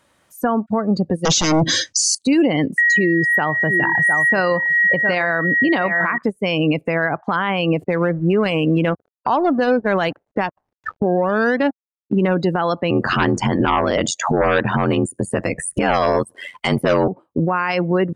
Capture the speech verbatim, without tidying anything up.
so important to position students to self-assess. So if they're, you know, practicing, if they're applying, if they're reviewing, you know, all of those are like steps toward, you know, developing content knowledge, toward honing specific skills. And so why would